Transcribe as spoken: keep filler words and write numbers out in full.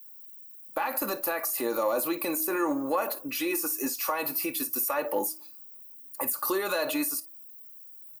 Back to the text here, though, as we consider what Jesus is trying to teach his disciples, it's clear that Jesus